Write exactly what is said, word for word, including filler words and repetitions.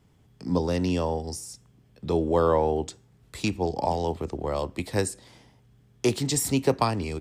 millennials, the world, people all over the world, because it can just sneak up on you.